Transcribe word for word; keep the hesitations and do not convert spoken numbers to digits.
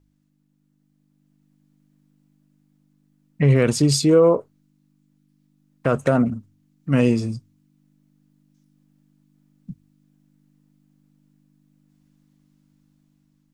Ejercicio katana, me dices.